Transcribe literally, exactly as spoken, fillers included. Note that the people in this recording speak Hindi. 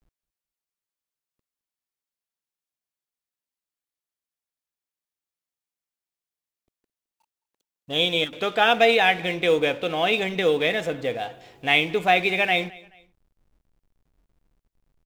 नहीं नहीं, अब तो कहाँ भाई आठ घंटे हो गए, अब तो नौ ही घंटे हो गए ना सब जगह। नाइन टू फाइव की जगह नाइन